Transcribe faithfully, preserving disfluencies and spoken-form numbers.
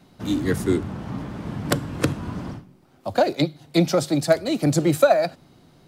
Eat your food. Okay, in interesting technique. And to be fair,